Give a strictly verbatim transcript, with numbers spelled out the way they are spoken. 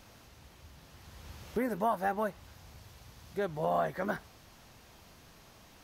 Bring the ball, fat boy. Good boy. Come on.